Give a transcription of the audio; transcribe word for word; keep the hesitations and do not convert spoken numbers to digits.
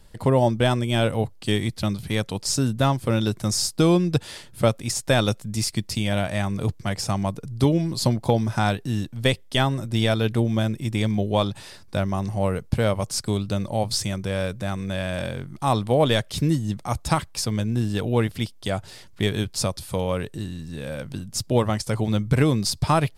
koranbränningar och yttrandefrihet åt sidan för en liten stund för att istället diskutera en uppmärksammad dom som kom här i veckan. Det gäller domen i det mål där man har prövat skulden avseende den allvarliga knivattack som en nioårig flicka blev utsatt för i, vid spårvagnsstationen Brunnspark